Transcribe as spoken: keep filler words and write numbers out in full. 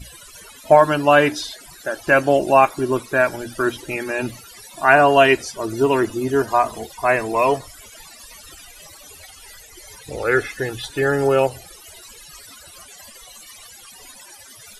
Harman lights, that deadbolt lock we looked at when we first came in. Aisle lights, auxiliary heater, hot, high and low. Little Airstream steering wheel.